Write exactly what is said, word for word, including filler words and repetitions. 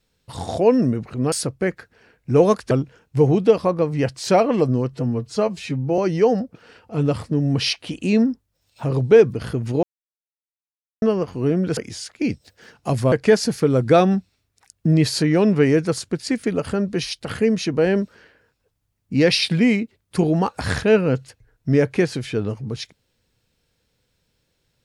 נכון מבחינה ספק, לא רק תל, והוא דרך אגב יצר לנו את המצב שבו היום אנחנו משקיעים הרבה בחברות, אנחנו רואים לעסקית, אבל הכסף אלא גם ניסיון וידע ספציפי, לכן בשטחים שבהם יש לי תרומה אחרת מהכסף שאנחנו משקיעים.